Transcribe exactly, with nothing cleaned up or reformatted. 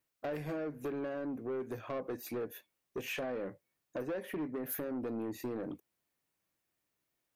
I heard the land where the hobbits live, the Shire, has actually been filmed in New Zealand.